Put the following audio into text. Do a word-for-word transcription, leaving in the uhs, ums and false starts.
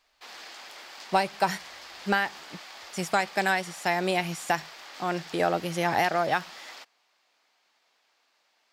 Vaikka, mä, siis vaikka naisissa ja miehissä on biologisia eroja,